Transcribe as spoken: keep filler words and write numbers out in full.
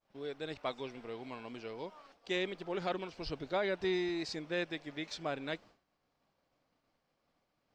που δεν έχει παγκόσμιο προηγούμενο, νομίζω εγώ. Και είμαι και πολύ χαρούμενος προσωπικά γιατί συνδέεται και η διοίκηση Μαρινάκη